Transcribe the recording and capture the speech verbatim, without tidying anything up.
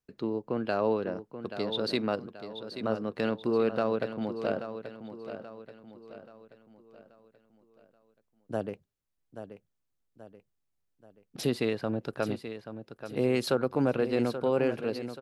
que tuvo con la obra. Lo pienso así más, más no que no pudo ver la obra como tal. Dale, dale, dale. Sí, sí, eso me toca a mí. Sí, sí, eso me toca a mí. Eh, solo comer relleno por el resto.